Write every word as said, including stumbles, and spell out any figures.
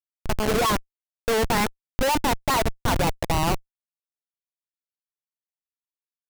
อยากรู้ไหมเรื่องนั้นใจข่าวใหญ่แล้ว